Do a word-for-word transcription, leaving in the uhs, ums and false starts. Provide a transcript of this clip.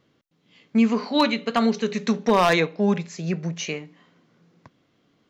Не выходит, потому что ты тупая курица ебучая.